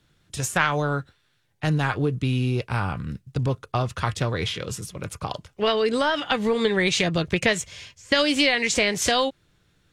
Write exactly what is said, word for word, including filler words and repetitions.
to sour. And that would be um, the Book of Cocktail Ratios is what it's called. Well, we love a Ruhlman ratio book because it's so easy to understand, so